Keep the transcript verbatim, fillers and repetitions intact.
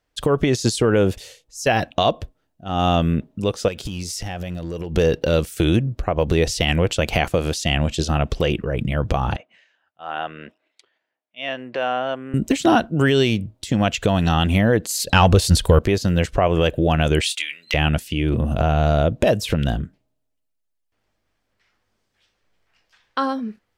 Scorpius is sort of sat up. Um, looks like he's having a little bit of food, probably a sandwich, like half of a sandwich is on a plate right nearby. Um, and um, there's not really too much going on here. It's Albus and Scorpius, and there's probably like one other student down a few uh, beds from them. Um,